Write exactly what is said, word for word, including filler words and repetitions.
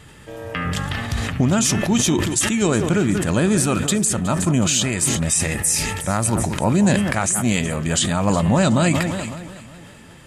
U našu kuću stigao je prvi televizor čim sam napunio šest meseci. Razlog kupovine kasnije je objašnjavala moja majka.